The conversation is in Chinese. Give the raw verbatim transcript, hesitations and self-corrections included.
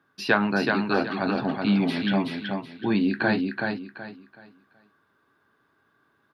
乡的一个传统地域名称，位于该